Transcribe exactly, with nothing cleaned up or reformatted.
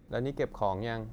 แล้วนี่เก็บของยัง